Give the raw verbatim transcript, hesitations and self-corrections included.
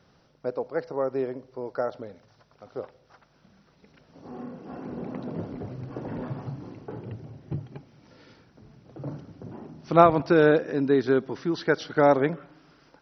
met oprechte waardering voor elkaars mening. Dank u wel. Vanavond uh, in deze profielschetsvergadering